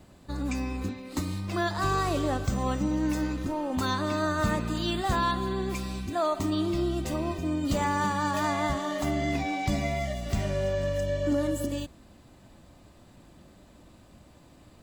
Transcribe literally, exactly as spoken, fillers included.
เมื่ออ้ายเลือกคนผู้มาทีหลังโลกนี้ทุกอย่างเหมือนสิ